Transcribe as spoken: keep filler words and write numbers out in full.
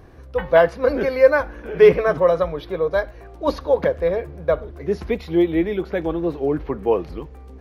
तो बैट्समैन के लिए ना देखना थोड़ा सा मुश्किल होता है, उसको कहते हैं double pitch. This pitch really looks like one of those old footballs, no?